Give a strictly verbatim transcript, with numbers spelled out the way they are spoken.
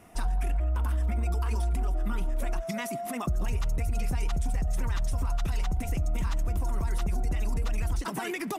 Make me go adios, diplo, money, frega, you nasty, flame up, light it. They see me get excited, two step, spin around, so fly, pilot. They say, been hot, wait for coronavirus. Nigga, who did that? Nigga, who did what? Nigga, that's my shit. I'm telling nigga, don't